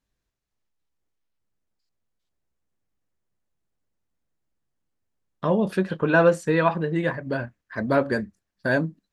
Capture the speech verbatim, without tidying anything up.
هو الفكرة كلها، بس هي واحدة تيجي أحبها أحبها بجد، فاهم؟